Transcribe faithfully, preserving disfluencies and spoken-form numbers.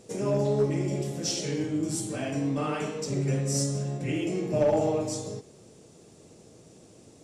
No need for shoes when my ticket's been bought.